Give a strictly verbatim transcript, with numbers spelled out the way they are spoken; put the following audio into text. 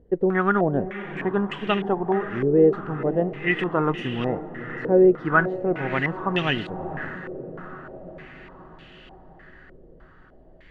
대통령은 오늘 최근 초당적으로 의회에서 통과된 일조 달러 규모의 사회 기반 시설 법안에 서명할 예정입니다.